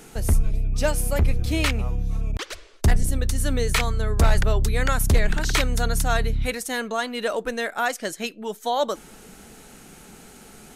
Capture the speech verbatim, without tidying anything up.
just like a king. Anti-Semitism is on the rise, but we are not scared. Hashem's on our side, haters stand blind, need to open their eyes, cause hate will fall, but